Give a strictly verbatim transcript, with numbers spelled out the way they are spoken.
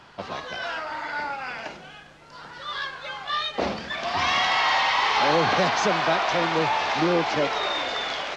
Stuff like that. Oh, yes, and back came the mule kick.